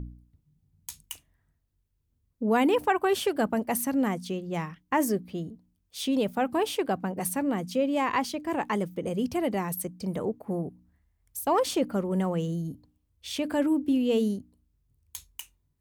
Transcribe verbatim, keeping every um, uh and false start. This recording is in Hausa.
Wane farkon shugaban ƙasar Najeriya? Azikiwe shi ne farkon shugaban ƙasar Najeriya a shekarar alif ɗari tara da sittin da uku. Tsawon shekaru nawa ya yi? Shekaru biyu ya yi.